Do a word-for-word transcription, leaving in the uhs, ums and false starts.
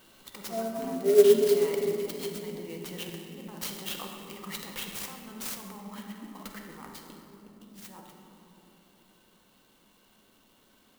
Życie i znajdujecie, że nie da się też jakoś tak przed samym sobą odkrywać i, i, i